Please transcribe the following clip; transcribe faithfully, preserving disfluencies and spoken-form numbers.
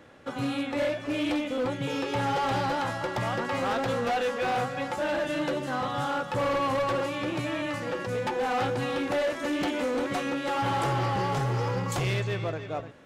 देखी दुनिया मन वर्ग मित्र ना कोई देखी दुनिया छेद वर्ग